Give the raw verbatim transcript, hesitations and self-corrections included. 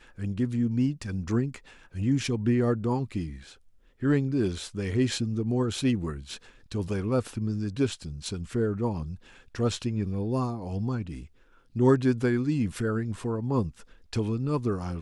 and give you meat and drink, and you shall be our donkeys." Hearing this, they hastened the more seawards, till they left them in the distance, and fared on, trusting in Allah Almighty. Nor did they leave faring for a month, till another island